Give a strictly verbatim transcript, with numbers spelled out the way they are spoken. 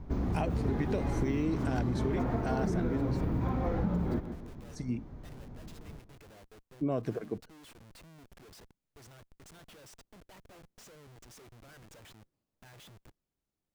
Ah, repito, fui a Missouri, a San Luis, Missouri. Sí. No te preocupes.